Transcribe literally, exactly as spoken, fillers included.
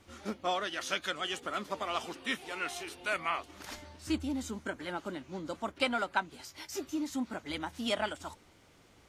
Ahora ya sé que no hay esperanza para la justicia en el sistema. Si tienes un problema con el mundo, ¿por qué no lo cambias? Si tienes un problema, cierra los ojos.